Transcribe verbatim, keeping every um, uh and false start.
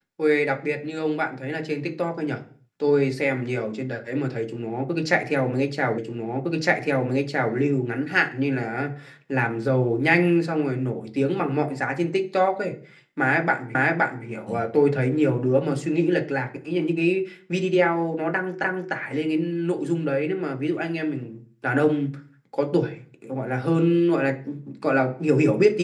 Ôi, đặc biệt như ông bạn thấy là trên TikTok ấy nhỉ? Tôi xem nhiều trên đấy mà thấy chúng nó cứ cái chạy theo mấy cái trào của chúng nó cứ cái chạy theo mấy cái trào lưu ngắn hạn như là làm giàu nhanh xong rồi nổi tiếng bằng mọi giá trên TikTok ấy. Mà ấy, bạn mà ấy, bạn phải hiểu là tôi thấy nhiều đứa mà suy nghĩ lệch lạc những những cái video nó đăng tăng tải lên cái nội dung đấy, nếu mà ví dụ anh em mình đàn ông có tuổi gọi là hơn, gọi là gọi là hiểu hiểu biết tí